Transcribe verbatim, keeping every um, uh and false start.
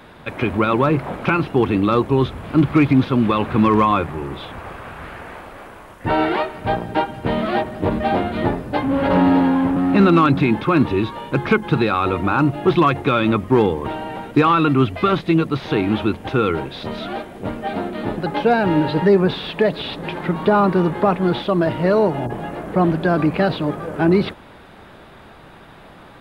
Electric railway, transporting locals and greeting some welcome arrivals. In the nineteen twenties, a trip to the Isle of Man was like going abroad. The island was bursting at the seams with tourists. The trams, they were stretched from down to the bottom of Summer Hill from the Derby Castle, and each